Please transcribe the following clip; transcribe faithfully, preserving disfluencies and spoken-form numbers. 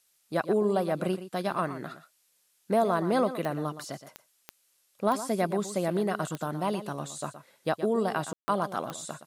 Ja Ulla ja Britta ja Anna. Me ollaan Melukylän lapset. Lasse ja Busse ja minä asutaan välitalossa ja Ulle asuu alatalossa.